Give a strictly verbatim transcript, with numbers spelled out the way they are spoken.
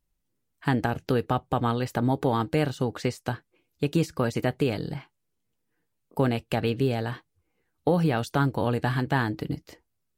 Hän tarttui pappamallista mopoaan persuuksista ja kiskoi sitä tielle. Kone kävi vielä. Ohjaustanko oli vähän vääntynyt.